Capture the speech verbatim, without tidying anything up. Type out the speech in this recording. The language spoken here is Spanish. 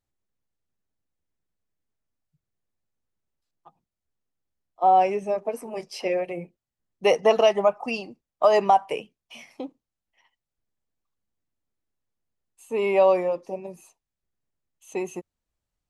Ay, eso me parece muy chévere. De- del Rayo McQueen o de Mate. Sí, obvio, tienes. Sí, sí.